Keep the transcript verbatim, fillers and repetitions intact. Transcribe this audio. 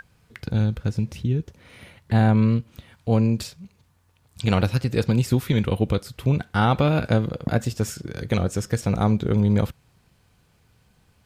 äh, präsentiert. Ähm, und genau, das hat jetzt erstmal nicht so viel mit Europa zu tun, aber äh, als ich das, genau, als das gestern Abend irgendwie mir auf